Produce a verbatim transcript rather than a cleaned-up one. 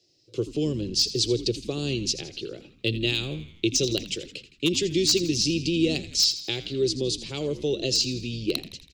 Performance is what defines Acura, and now it's electric. Introducing the Z D X, Acura's most powerful S U V yet.